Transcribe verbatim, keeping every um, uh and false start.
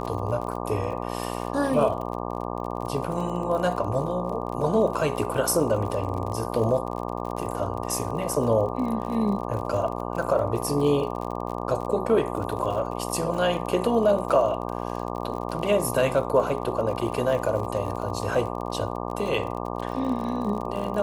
こともなくて、はい、まあ自分はなんか物を、物を書いて暮らすんだみたいにずっと思ってたんですよね。その、うんうん、なんかだから別に学校教育とか必要ないけど、なんか と, とりあえず大学は入っとかなきゃいけないからみたいな感じで入っちゃって、うんうん、でなん